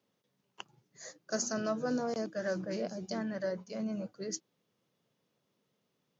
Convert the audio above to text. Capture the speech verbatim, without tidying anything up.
Casanova nawe yagaragaye ajyana radiyo nini kuri stage